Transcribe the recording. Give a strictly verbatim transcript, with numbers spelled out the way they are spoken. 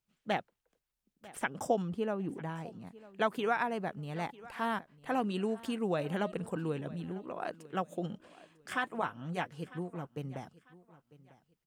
แบบสังคมที่เราอยู่ได้อย่างเงี้ยเราคิดว่าอะไรแบบนี้แหละถ้าถ้าเรามีลูกที่รวยถ้าเราเป็นคนรวยแล้วมีลูกเราเราคงคาดหวังอยากเห็นลูกเราเป็นแบบ